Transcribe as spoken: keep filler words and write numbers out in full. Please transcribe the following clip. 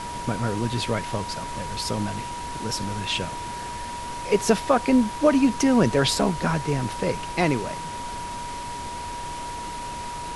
My, my religious right folks out there, there's so many that listen to this show. It's a fucking, what are you doing? They're so goddamn fake. Anyway.